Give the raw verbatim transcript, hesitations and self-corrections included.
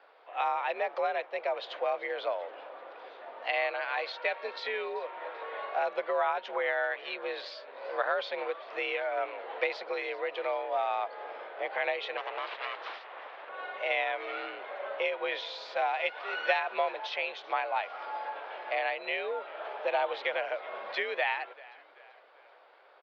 Uh, I met Glenn, I think I was twelve years old. And I stepped into uh, the garage where he was rehearsing with the, um, basically the original uh, incarnation of the Muppets. And it was, uh, it, that moment changed my life. And I knew that I was going to do that.